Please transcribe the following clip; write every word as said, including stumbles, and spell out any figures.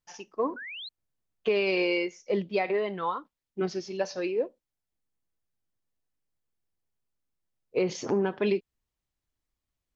clásico, que es El diario de Noah. No sé si la has oído. Es una película.